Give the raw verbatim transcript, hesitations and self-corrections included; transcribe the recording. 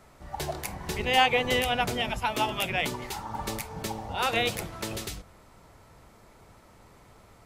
Pinayagan niya yung anak niya kasama ako mag-ride. Okay.